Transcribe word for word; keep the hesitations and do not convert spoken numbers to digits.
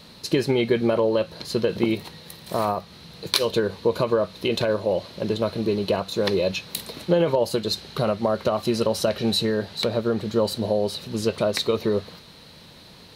This gives me a good metal lip so that the uh, filter will cover up the entire hole and there's not going to be any gaps around the edge. And then I've also just kind of marked off these little sections here so I have room to drill some holes for the zip ties to go through.